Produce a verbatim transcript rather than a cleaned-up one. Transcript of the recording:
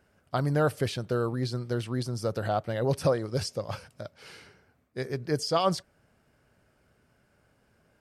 I mean, they're efficient. There are reason. There's reasons that they're happening. I will tell you this though. It, it, it sounds